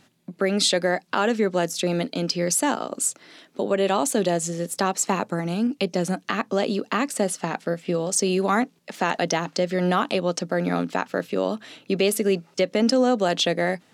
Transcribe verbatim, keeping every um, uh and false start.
brings sugar out of your bloodstream and into your cells. But what it also does is it stops fat burning. It doesn't a- let you access fat for fuel, so you aren't fat adaptive. You're not able to burn your own fat for fuel. You basically dip into low blood sugar,